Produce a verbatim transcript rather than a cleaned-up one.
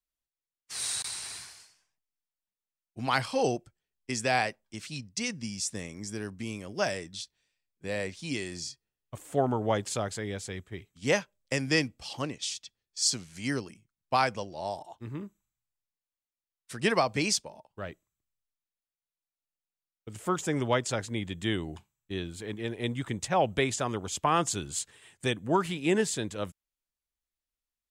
Well, my hope is that if he did these things that are being alleged, that he is a former White Sox A S A P. Yeah, and then punished severely by the law. Mm-hmm. Forget about baseball. Right. But the first thing the White Sox need to do is, and, and, and you can tell based on the responses, that were he innocent of